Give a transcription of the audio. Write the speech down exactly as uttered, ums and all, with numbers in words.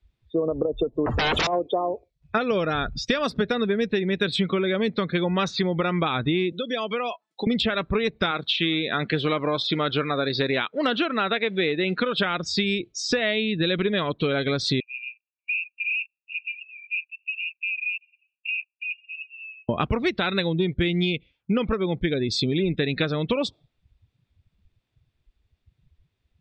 Sì, un abbraccio a tutti. Ciao, ciao. Allora, stiamo aspettando ovviamente di metterci in collegamento anche con Massimo Brambati. Dobbiamo però cominciare a proiettarci anche sulla prossima giornata di Serie A. Una giornata che vede incrociarsi sei delle prime otto della classifica. Approfittarne con due impegni non proprio complicatissimi. L'Inter in casa contro lo